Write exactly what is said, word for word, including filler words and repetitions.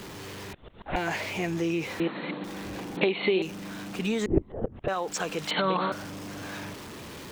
uh, and the A C. I could use it belts. I could tell